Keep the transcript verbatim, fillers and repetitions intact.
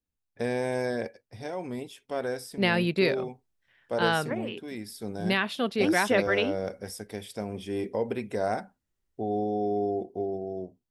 É, realmente parece Now you do. muito, parece Um, muito Great. isso, né? National Thanks, Geographic. Jeopardy! Essa, essa questão de obrigar o, o